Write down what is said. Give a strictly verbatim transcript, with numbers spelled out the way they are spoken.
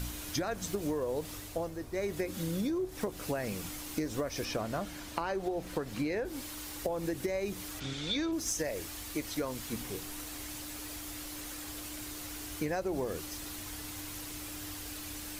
judge the world on the day that you proclaim is Rosh Hashanah. I will forgive on the day you say it's Yom Kippur. In other words,